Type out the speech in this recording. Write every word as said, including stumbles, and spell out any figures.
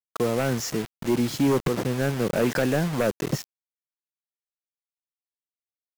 Avance, dirigido por Fernando Alcalá Bates.